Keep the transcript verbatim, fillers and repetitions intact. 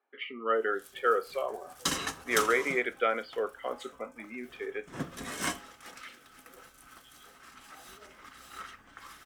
Fiction writer Terasawa, the irradiated dinosaur consequently mutated